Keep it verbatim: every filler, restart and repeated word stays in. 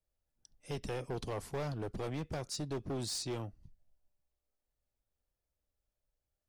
était autrefois le premier parti d'opposition.